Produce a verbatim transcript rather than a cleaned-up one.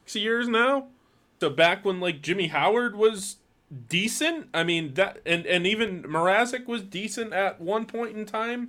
years now. So back when like Jimmy Howard was decent, I mean that, and, and even Mrazek was decent at one point in time.